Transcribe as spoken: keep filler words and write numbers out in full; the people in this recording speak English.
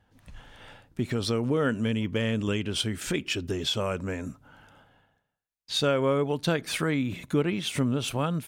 because there weren't many band leaders who featured their sidemen. So uh, we'll take three goodies from this one.